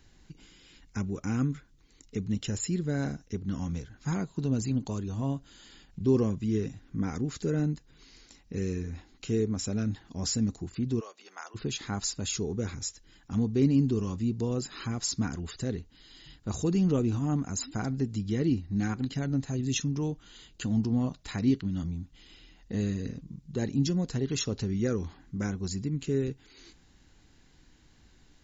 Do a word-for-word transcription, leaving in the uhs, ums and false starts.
ابو عمرو، ابن کثیر و ابن عامر. و هر کدوم از این قاری ها دو راوی معروف دارند که مثلا عاصم کوفی دو راوی معروفش حفص و شعبه هست، اما بین این دو راوی باز حفص معروف تره و خود این راوی ها هم از فرد دیگری نقل کردن تجویدشون رو که اون رو ما طریق مینامیم. در اینجا ما طریق شاطبیه رو برگزیدیم که